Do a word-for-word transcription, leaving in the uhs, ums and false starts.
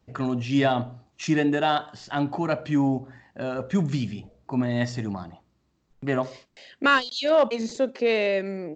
tecnologia ci renderà ancora più, uh, più vivi come esseri umani, vero? Ma io penso che